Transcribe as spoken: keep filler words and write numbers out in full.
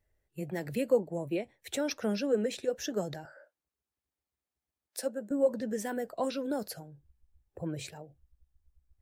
Jednak w jego głowie wciąż krążyły myśli o przygodach. Co by było, gdyby zamek ożył nocą? Pomyślał.